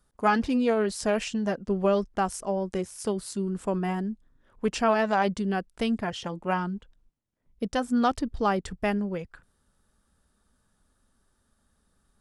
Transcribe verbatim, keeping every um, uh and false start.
granting your assertion that the world does all this so soon for man, which however I do not think I shall grant, it does not apply to Benwick.